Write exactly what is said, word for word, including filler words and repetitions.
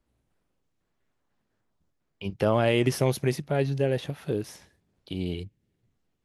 Então, aí eles são os principais de The Last of Us. Que